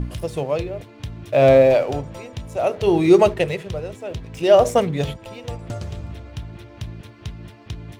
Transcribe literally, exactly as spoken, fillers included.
أخ صغير آآ وجيت سألته يومك كان إيه في المدرسة، بتلاقيه أصلًا بيحكي لك